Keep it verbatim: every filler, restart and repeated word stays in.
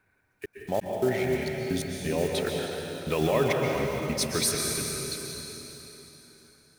A small version is used in the altar, and a larger one is persistent.